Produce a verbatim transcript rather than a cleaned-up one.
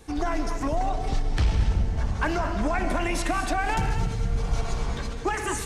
Ninth floor? And not one police car turn up? Where's the